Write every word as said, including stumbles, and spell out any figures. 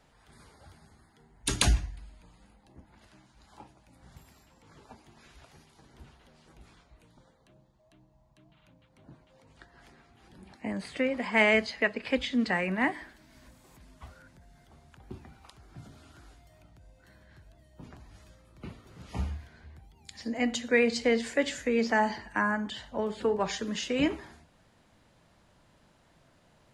And straight ahead, we have the kitchen diner. It's an integrated fridge, freezer, and also washing machine.